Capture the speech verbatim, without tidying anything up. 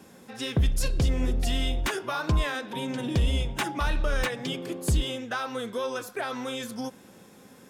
девять один один, во мне адреналин, Мальборо, никотин, да мой голос прямо из глубины.